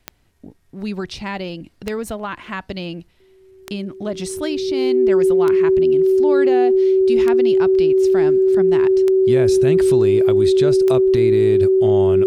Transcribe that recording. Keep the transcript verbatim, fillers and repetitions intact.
we were chatting, there was a lot happening in legislation. There was a lot happening in Florida. Do you have any updates from, from that? Yes, thankfully, I was just updated on